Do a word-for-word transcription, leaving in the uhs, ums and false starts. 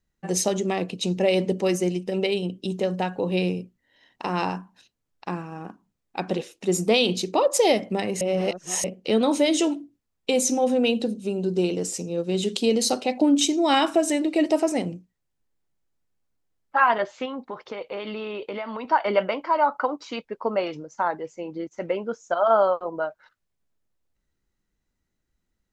só de marketing para depois ele também ir tentar correr a, a, a pre presidente? Pode ser, mas é, eu não vejo esse movimento vindo dele, assim. Eu vejo que ele só quer continuar fazendo o que ele tá fazendo. Cara, sim, porque ele, ele é muito, ele é bem cariocão típico mesmo, sabe? Assim, de ser bem do samba.